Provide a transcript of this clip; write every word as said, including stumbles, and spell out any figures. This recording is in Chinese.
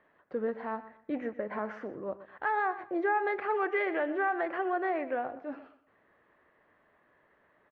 就被他一直被他数落啊，你居然没看过这个，你居然没看过那个，就